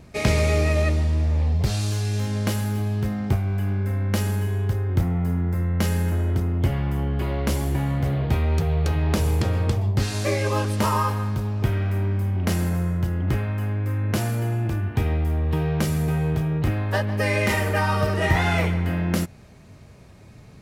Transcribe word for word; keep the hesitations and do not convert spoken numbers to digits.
At the